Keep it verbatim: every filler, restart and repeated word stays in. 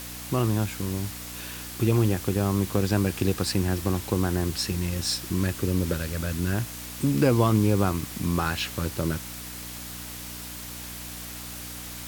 Valami hasonló. Ugye mondják, hogy amikor az ember kilép a színházban, akkor már nem színész, mert különben belegebedne. De van nyilván másfajta, mert